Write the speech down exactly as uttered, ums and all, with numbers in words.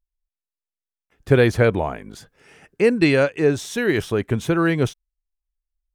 Today's headlines. India is seriously considering a